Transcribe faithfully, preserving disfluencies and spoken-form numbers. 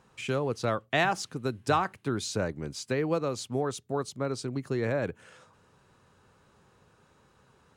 show. It's our Ask the Doctor segment. Stay with us. More Sports Medicine Weekly ahead.